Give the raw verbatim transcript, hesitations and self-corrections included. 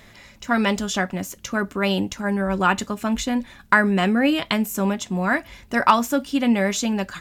to our mental sharpness, to our brain, to our neurological function, our memory, and so much more. They're also key to nourishing the